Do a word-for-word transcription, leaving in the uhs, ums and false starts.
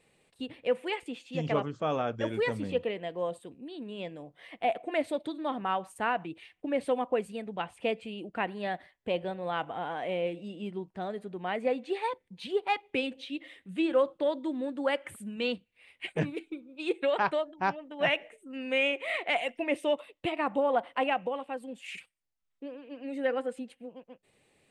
Que eu fui assistir Sim, já aquela. ouvi falar Eu dele fui assistir também. aquele negócio, menino. É, começou tudo normal, sabe? Começou uma coisinha do basquete, o carinha pegando lá ah, é, e, e lutando e tudo mais. E aí, de, re- de repente, virou todo mundo X-Men. Virou todo mundo X-Men. É, é, começou, pega a bola, aí a bola faz uns. Um, um- uns negócios assim, tipo.